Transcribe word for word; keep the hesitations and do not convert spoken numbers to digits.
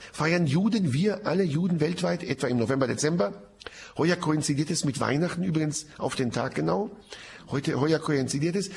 feiern Juden, wir alle Juden weltweit, etwa im November, Dezember. Heuer koinzidiert es mit Weihnachten übrigens auf den Tag genau. Heute, heuer koinzidiert es.